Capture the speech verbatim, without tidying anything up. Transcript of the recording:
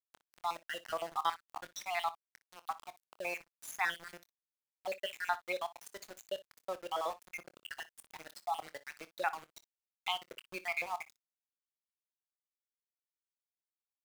um, like going on, on the trail, you know, can't hear sound. Like they have real statistics for real because in the film that they don't. And it can be very hard.